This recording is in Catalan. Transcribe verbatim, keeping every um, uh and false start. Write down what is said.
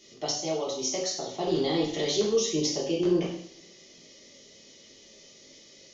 Passeu els bistecs per farina i fregiu-los fins que quedin